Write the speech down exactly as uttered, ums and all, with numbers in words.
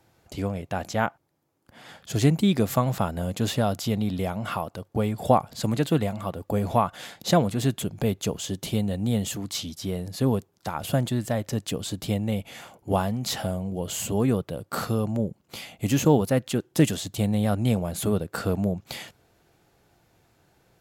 提供给大家。首先第一个方法呢，就是要建立良好的规划。什么叫做良好的规划？像我就是准备九十天的念书期间，所以我打算就是在这九十天内完成我所有的科目，也就是说我在就这九十天内要念完所有的科目。